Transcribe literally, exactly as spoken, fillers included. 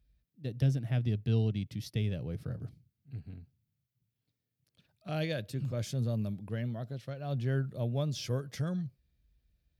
that doesn't have the ability to stay that way forever. Mm-hmm. I got two questions on the grain markets right now, Jared. Uh, one's short term.